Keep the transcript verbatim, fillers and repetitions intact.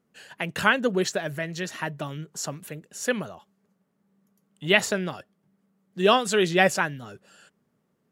and kind of wish that Avengers had done something similar. Yes and no. The answer is yes and no.